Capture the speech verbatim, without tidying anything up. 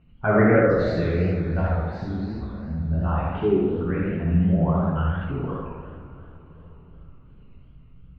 I regret to say that I am Susan, and that I killed Rick and more than I cured.